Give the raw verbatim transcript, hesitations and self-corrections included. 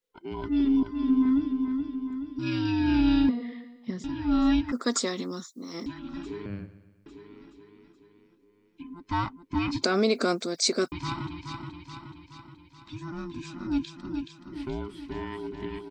うん。いや、それは行く価値ありますね。うん。ちょっとアメリカンとは違って。